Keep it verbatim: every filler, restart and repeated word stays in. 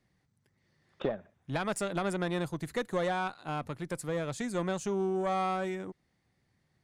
כן. למה, למה זה מעניין איך הוא תפקד? כי הוא היה הפרקליט הצבאי הראשי, זה אומר שהוא...